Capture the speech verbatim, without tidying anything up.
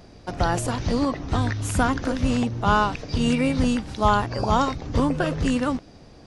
Satu satu lipa, iri lipa, la, bumpa tidum.